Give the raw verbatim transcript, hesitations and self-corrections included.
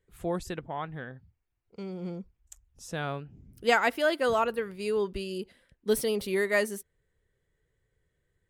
force it upon her. Mm-hmm. So yeah, I feel like a lot of the review will be listening to your guys'